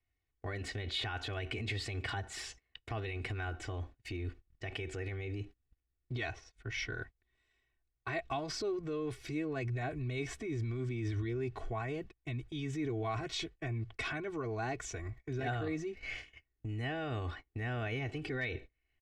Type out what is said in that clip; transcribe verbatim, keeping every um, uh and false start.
more intimate shots or like interesting cuts probably didn't come out till a few decades later, maybe. Yes, for sure. I also, though, feel like that makes these movies really quiet and easy to watch and kind of relaxing. Is that oh, crazy? No, no. Yeah, I think you're right.